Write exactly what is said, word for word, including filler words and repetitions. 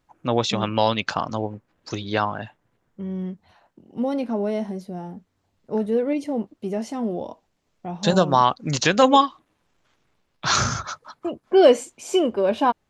那我喜欢 Monica，那我们不一样哎。嗯，Monica 我也很喜欢，我觉得 Rachel 比较像我，然后真的吗？你真的吗？性个性性格上。